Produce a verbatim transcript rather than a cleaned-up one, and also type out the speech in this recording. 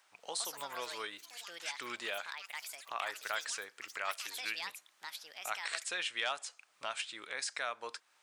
osobnom rozvoji, štúdiách a aj praxe pri práci s ľuďmi. Ak chceš viac, navštív es ká bodka